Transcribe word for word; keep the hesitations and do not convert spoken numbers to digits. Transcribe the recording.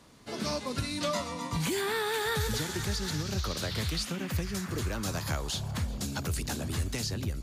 Jordi Casas no recorda que a aquesta hora feia un programa de house. Aprofitant la vientesa, li